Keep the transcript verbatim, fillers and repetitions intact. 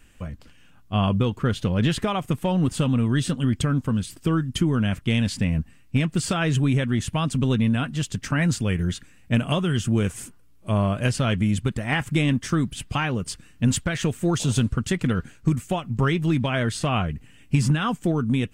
way. Uh, Bill Kristol. I just got off the phone with someone who recently returned from his third tour in Afghanistan. He emphasized we had responsibility not just to translators and others with uh, S I Vs, but to Afghan troops, pilots, and special forces in particular who'd fought bravely by our side. He's now forwarded me a